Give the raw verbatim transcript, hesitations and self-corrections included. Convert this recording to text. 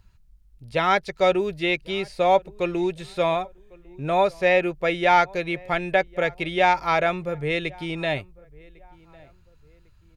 जाँच करू जे की शॉपक्लूज सँ नओ सए रुपैआक रिफन्डक प्रक्रिया आरम्भ भेल की नहि।